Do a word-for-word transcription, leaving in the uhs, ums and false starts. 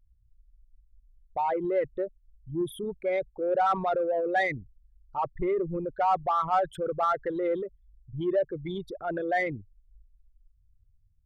Pilot यीशुकेँ कोड़ा मरवौलनि आ फेर हुनका बाहर छोड़बाक लेल भीड़क बीच अनलनि।